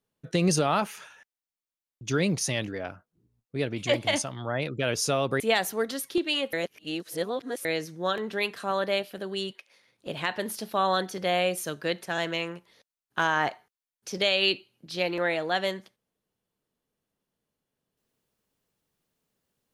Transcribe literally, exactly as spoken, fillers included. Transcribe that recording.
things off. Drinks, Andrea. We got to be drinking something, right? We got to celebrate. Yes, we're just keeping it. There is one drink holiday for the week. It happens to fall on today, so good timing. Uh, today, January eleventh.